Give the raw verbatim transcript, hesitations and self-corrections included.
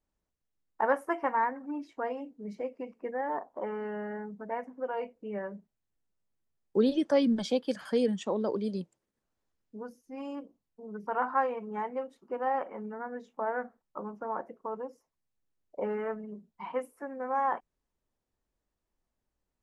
بس كان عندي شوية مشاكل كده، آه، كنت عايزة اخد رأيك فيها. قولي لي طيب، مشاكل خير ان شاء الله، قولي لي. بصي، بصراحة يعني عندي مشكلة ان انا مش بعرف انظم وقتي خالص. آم، بحس ان انا